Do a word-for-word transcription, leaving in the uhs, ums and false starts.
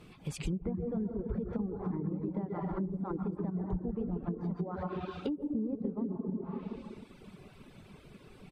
Est-ce qu'une personne peut prétendre à un héritage en fournissant un testament trouvé dans un tiroir et signé devant des